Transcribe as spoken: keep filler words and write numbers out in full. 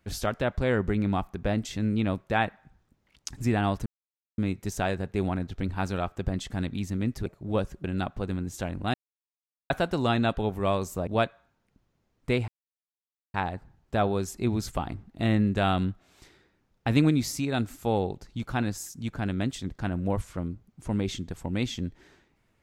start that player or bring him off the bench. And, you know, that Zidane ultimately decided that they wanted to bring Hazard off the bench to kind of ease him into it with, but not put him in the starting line. I thought the lineup overall is like what they had. That was, it was fine. And um, I think when you see it unfold, you kind of, you kind of mentioned kind of morph from formation to formation.